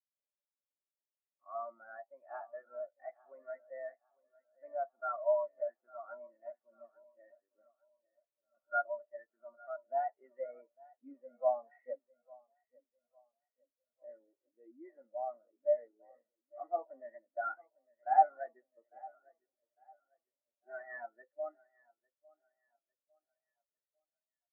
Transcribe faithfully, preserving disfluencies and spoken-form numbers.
Um, and I think uh, there's an X-Wing right there. I think that's about all the characters on, I mean, an X-Wing isn't a character, but that's about all the characters on the front. That is a Yuuzhan Vong ship. They're, the Yuuzhan Vong is very weird. I'm hoping they're going to die, but I haven't read this book yet. Then I have this one.